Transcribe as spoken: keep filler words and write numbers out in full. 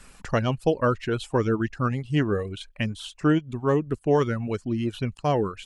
triumphal arches for their returning heroes, and strewed the road before them with leaves and flowers.